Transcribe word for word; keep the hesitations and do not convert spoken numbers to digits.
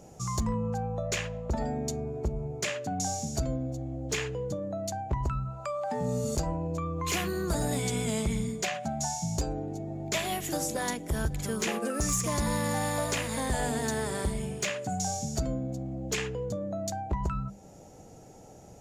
Trembling, air feels like October skies.